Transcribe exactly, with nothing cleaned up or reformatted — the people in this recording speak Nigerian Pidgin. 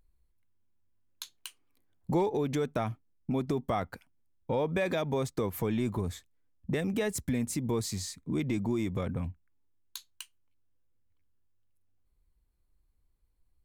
Go Ojota Motor Park or Berger bus stop for Lagos. Dem get plenty buses wey dey go Ibadan.